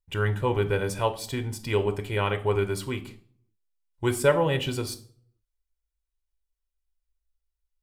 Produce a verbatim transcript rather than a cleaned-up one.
during COVID that has helped students deal with the chaotic weather this week. With several inches of